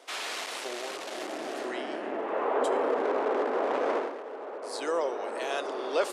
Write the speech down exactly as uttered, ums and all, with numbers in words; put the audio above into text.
four, three, two, zero, and lift.